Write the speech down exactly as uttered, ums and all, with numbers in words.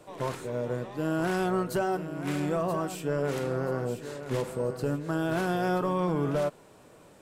آخر دل تنگی عاشق یا فاطمه رو